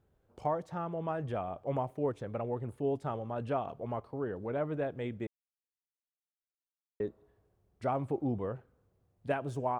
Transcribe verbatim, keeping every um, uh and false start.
part-time on my job, on my fortune, but I'm working full-time on my job, on my career, whatever that may be, driving for Uber. That was why